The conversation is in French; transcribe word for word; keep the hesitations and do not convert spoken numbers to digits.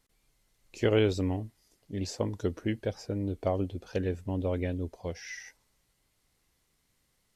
Curieusement, il semble que plus personne ne parle de prélèvement d'organes aux proches.